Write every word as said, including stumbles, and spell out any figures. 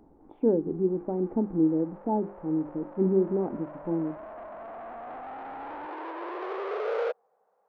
sure that he would find company there besides Tommy Tit, and he was not disappointed.